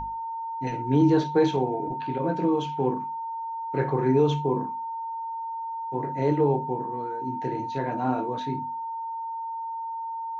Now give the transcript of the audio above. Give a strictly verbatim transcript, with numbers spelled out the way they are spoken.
en millas, pues, o, o kilómetros por recorridos por, por él o por eh, inteligencia ganada, algo así.